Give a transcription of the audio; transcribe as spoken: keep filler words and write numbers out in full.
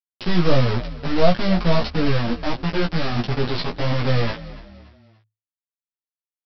Tree Road, and walking across the road up with your hand to the disappointed air.